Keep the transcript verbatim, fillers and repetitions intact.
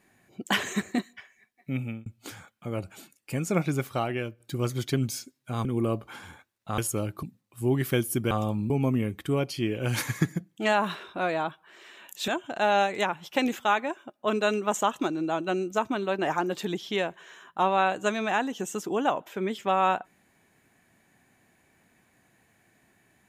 mhm. Oh Gott. Kennst du noch diese Frage? Du warst bestimmt ähm, im Urlaub. Äh, wo gefällt es dir besser? Wo Mami, Ktuachi? Ja, oh ja. Ja, äh, ja, ich kenne die Frage. Und dann, was sagt man denn da? Und dann sagt man den Leuten, ja, natürlich hier. Aber seien wir mal ehrlich, es ist Urlaub. Für mich war